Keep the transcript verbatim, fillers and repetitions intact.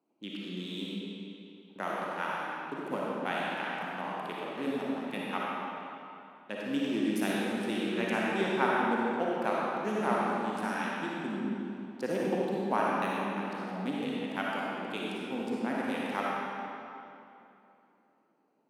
อี พี นี้เราจะพาทุกคนไปหาคำตอบเกี่ยวกับเรื่องของกันครับและที่นี่คือดีไซน์เอ็มซีรายการที่จะพาคุณไปพบกับเรื่องราวของดีไซน์ที่คุณจะได้พบทุกวันแต่อาจจะมองไม่เห็นนะครับกับเก่งที่พงศ์สุดมากเลยครับ